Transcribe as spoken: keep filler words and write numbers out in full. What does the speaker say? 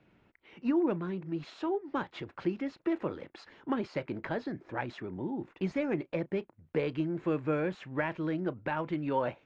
You remind me so much of Cletus Bifferlips, my second cousin thrice removed. Is there an epic begging for verse rattling about in your